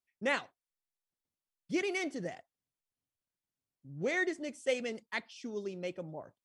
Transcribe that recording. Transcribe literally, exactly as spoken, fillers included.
Now, getting into that, where does Nick Saban actually make a mark?